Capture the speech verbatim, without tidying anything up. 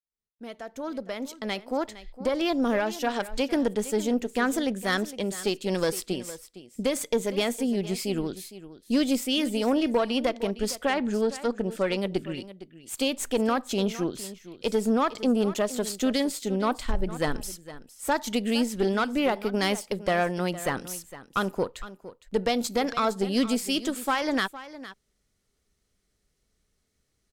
Mehta told the bench, and I quote, "Delhi and Maharashtra have taken the decision to cancel exams in state universities. This is against the U G C rules. U G C is the only body that can prescribe rules for conferring a degree. States cannot change rules. It is not in the interest of students to not have exams. Such degrees will not be recognized if there are no exams." Unquote. The bench then asked the U G C to file an application